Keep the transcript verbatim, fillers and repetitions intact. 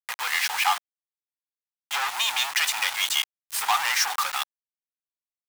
多人受伤。有匿名知情人预计，死亡人数可能